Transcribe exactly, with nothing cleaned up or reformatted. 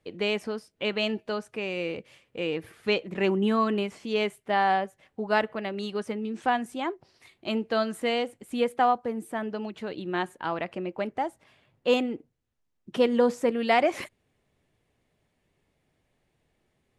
de esos eventos que, eh, fe- reuniones, fiestas, jugar con amigos en mi infancia. Entonces, sí estaba pensando mucho y más ahora que me cuentas, en que los celulares